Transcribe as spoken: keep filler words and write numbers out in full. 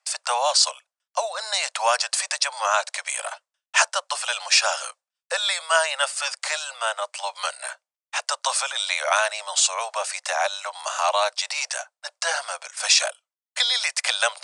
في التواصل أو إنه يتواجد في تجمعات كبيرة. حتى الطفل المشاغب اللي ما ينفذ كل ما نطلب منه، حتى الطفل اللي يعاني من صعوبة في تعلم مهارات جديدة نتهمه بالفشل. كل اللي تكلمت